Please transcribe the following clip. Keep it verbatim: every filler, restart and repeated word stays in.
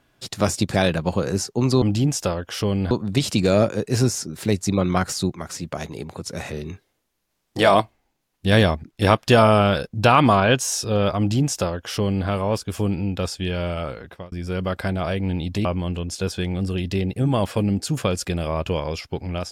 was die Perle der Woche ist, umso am Dienstag schon wichtiger ist es, vielleicht Simon, magst du, magst du die beiden eben kurz erhellen? Ja. Ja, ja. Ihr habt ja damals äh, am Dienstag schon herausgefunden, dass wir quasi selber keine eigenen Ideen haben und uns deswegen unsere Ideen immer von einem Zufallsgenerator ausspucken lassen.